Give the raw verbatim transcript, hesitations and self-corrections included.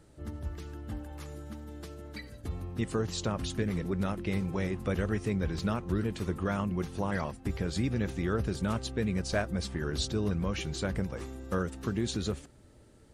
If Earth stopped spinning, it would not gain weight, but everything that is not rooted to the ground would fly off, because even if the Earth is not spinning, its atmosphere is still in motion. Secondly, Earth produces a